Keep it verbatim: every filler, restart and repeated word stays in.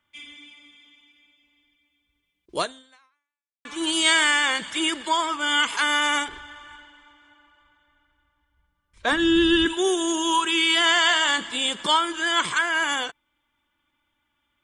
والعاديات ضبحا فالموريات قدحا